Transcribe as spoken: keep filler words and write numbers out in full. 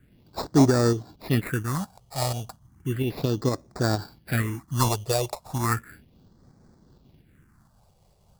pseudo sensor there, and we've also got uh, a rear brake here